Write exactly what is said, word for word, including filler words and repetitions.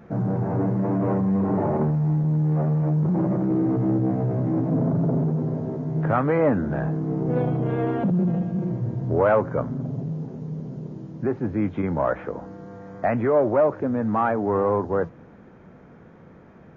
Come in. Welcome. This is E G. Marshall, and you're welcome in my world where